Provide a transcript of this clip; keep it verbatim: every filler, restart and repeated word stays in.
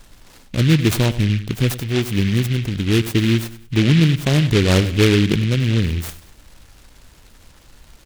Amid the shopping, the festivals, the amusement of the great cities, the women find their lives varied in many ways.